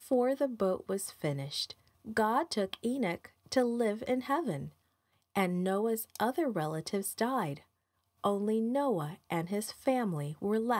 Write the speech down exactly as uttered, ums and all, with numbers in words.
before the boat was finished, God took Enoch to live in heaven, and Noah's other relatives died. Only Noah and his family were left.